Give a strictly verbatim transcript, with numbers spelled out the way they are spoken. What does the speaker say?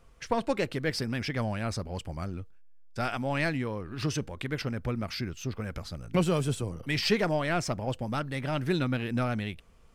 Je pense pas qu'à Québec, c'est le même. Je sais qu'à Montréal, ça brasse pas mal. Là. À Montréal, il y a... Je sais pas. Québec, je connais pas le marché de tout ça. Je connais personne. Non, c'est ça. Là. Mais je sais qu'à Montréal, ça brasse pas mal. Des grandes villes nord-américaines.